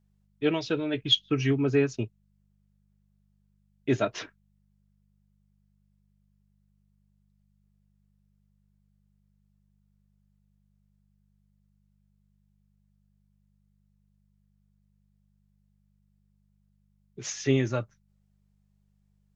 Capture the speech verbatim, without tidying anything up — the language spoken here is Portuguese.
Eu não sei de onde é que isto surgiu, mas é assim. Exato. Sim, exato.